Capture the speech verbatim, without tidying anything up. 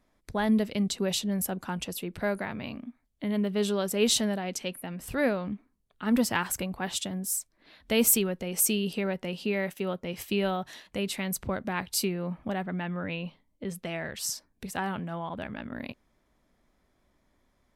blend of intuition and subconscious reprogramming. And in the visualization that I take them through, I'm just asking questions. They see what they see, hear what they hear, feel what they feel. They transport back to whatever memory is theirs, because I don't know all their memory.